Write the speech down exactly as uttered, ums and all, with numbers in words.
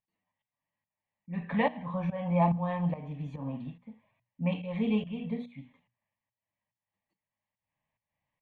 Le club rejoint néanmoins la division élite, mais est relégué de suite.